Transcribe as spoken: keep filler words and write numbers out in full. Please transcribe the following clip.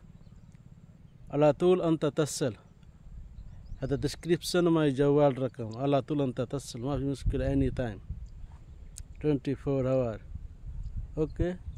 على طول أنت تتصل. هذا ديسكريبشن ماي جوال رقم، على طول أنت تتصل، ما في مشكلة، اني تايم twenty-four hour. اوكي.